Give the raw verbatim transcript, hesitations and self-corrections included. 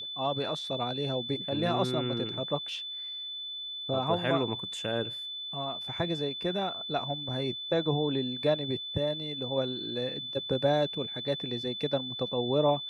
اه بيأثر عليها وبيخليها اصلا ما امم. تتحركش. طب ده حلو، فهم. ما كنتش عارف. اه في حاجة زي كده، لا هم هيتجهوا للجانب التاني اللي هو ال- الدبابات والحاجات اللي زي كده المتطورة.